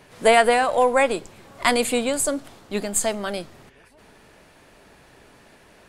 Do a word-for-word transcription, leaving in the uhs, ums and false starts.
They are there already. And if you use them, you can save money.